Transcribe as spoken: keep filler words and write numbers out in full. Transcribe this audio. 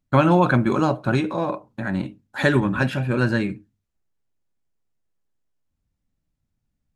كمان هو كان بيقولها بطريقة يعني حلوة، محدش عارف يقولها زيه.